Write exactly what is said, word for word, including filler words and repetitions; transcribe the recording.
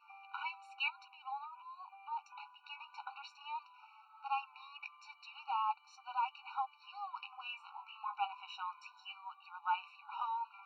I'm scared to be vulnerable, but I'm beginning to understand that I need to do that so that I can help you in ways that will be more beneficial to you, your life, your home, your